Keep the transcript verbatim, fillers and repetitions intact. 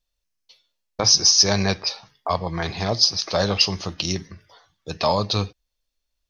Das ist sehr nett, aber mein Herz ist leider schon vergeben, bedauerte